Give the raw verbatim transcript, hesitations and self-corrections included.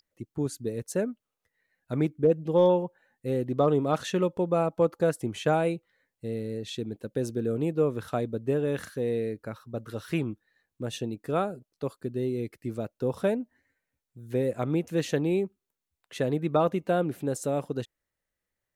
טיפוס בעצם. עמית בית דרור, דיברנו עם אח שלו פה בפודקאסט, עם שי, שמטפס בלאונידו וחי בדרך, כך בדרכים, מה שנקרא, תוך כדי כתיבת תוכן. ועמית ושני, כשאני דיברתי איתם לפני עשרה חודשים,